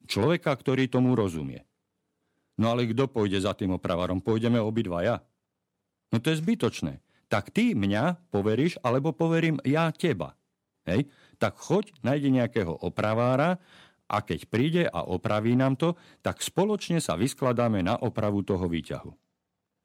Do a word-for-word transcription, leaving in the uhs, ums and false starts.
Človeka, ktorý tomu rozumie. No ale kto pôjde za tým opravárom? Pôjdeme obidvaja? No to je zbytočné. Tak ty mňa poveríš, alebo poverím ja teba. Hej? Tak choď, nájdi nejakého opravára a keď príde a opraví nám to, tak spoločne sa vyskladáme na opravu toho výťahu.